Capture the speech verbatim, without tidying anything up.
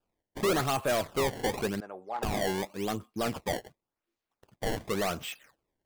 two and a half hour first session and then a one hour lunch, lunch break for lunch.